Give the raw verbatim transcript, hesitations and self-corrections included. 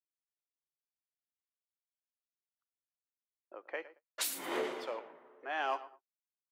Okay, so now